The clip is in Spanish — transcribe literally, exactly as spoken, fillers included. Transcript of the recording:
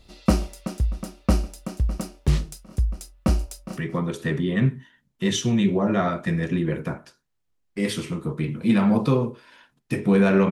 Siempre y cuando esté bien, es un igual a tener libertad. Eso es lo que opino. Y la moto te puede dar lo